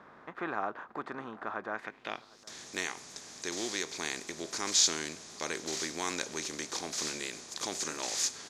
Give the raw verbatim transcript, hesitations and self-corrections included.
फिलहाल कुछ नहीं कहा जा सकता। Now, there will be a plan. It will come soon, but it will be one that we can be confident in, confident of.